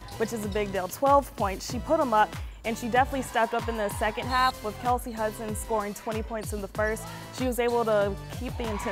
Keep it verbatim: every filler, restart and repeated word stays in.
which is a big deal. twelve points. She put them up, and she definitely stepped up in the second half with Kelsey Hudson scoring twenty points in the first. She was able to keep the intensity